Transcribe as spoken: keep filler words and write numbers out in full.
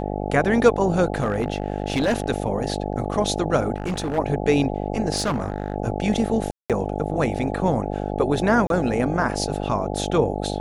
Gathering up all her courage, she left the forest and crossed the road into what had been, in the summer, a beautiful field of waving corn, but was now only a mass of hard stalks.